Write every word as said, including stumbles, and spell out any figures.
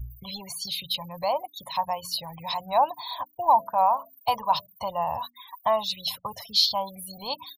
J'ai aussi Futur Nobel qui travaille sur l'uranium, ou encore Edward Teller, un juif autrichien exilé